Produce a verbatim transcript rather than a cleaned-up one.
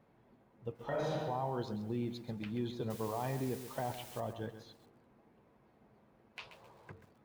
The pressed flowers and leaves can be used in a variety of craft projects.